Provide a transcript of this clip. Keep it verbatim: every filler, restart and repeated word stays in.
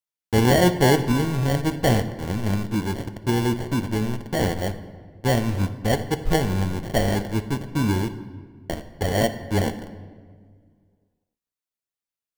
The letter being handed back to him and he was securely seated in the chair. Then he set the pen in the pad with his heel. That's that, yes.